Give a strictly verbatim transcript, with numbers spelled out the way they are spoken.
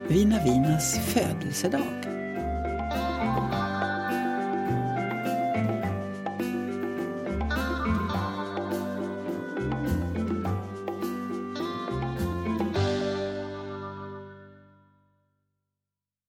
Vina Vinas födelsedag.